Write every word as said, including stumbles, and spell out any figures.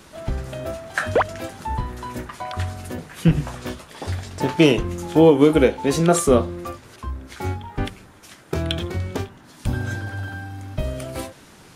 제삐, 뭐 왜 그래? 왜 신났어?